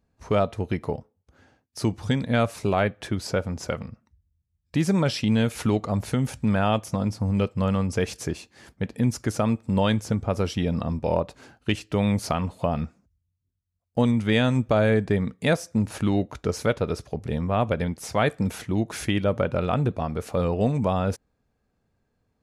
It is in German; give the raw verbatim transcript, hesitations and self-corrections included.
Puerto Rico, zu Prinair Flight zweihundertsiebenundsiebzig. Diese Maschine flog am fünften März neunzehnhundertneunundsechzig mit insgesamt neunzehn Passagieren an Bord Richtung San Juan. Und während bei dem ersten Flug das Wetter das Problem war, bei dem zweiten Flug Fehler bei der Landebahnbefeuerung war es